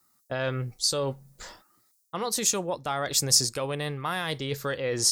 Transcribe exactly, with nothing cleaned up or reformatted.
Um, so I'm not too sure what direction this is going in. My idea for it is